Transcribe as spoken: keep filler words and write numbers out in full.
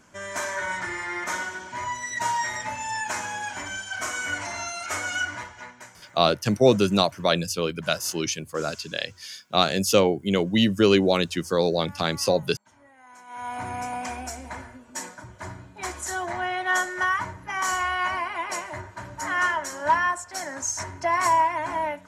Uh, temporal does not provide necessarily the best solution for that today. Uh, and so, you know, we really wanted to, for a long time, solve this. It's a win on my back. I'm lost in a stack.